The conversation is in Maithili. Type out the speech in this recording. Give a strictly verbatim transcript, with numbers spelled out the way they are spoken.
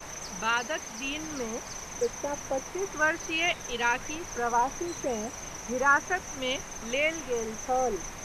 बादक दिन में एकटा पच्चीस वर्षीय इराकी प्रवासी के हिरासत में लेल गेल छल।